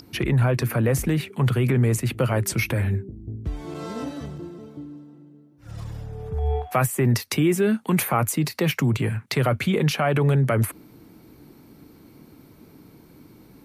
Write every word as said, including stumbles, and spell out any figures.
Inhalte verlässlich und regelmäßig bereitzustellen. Was sind These und Fazit der Studie? Therapieentscheidungen beim